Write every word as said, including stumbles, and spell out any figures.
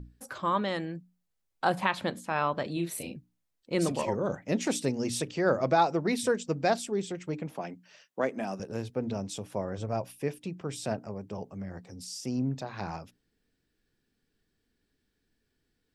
common attachment style that you've seen in the secure. world? Interestingly secure. About the research, the best research we can find right now that has been done so far is about fifty percent of adult Americans seem to have